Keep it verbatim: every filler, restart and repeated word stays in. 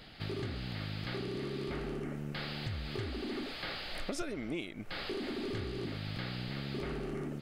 What does that even mean?